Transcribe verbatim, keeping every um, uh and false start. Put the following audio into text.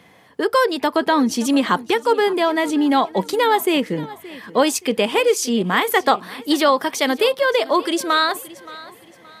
ウコンにとことんしじみはっぴゃっこぶんでおなじみの沖縄製粉、美味しくてヘルシー前里、以上各社の提供でお送りします。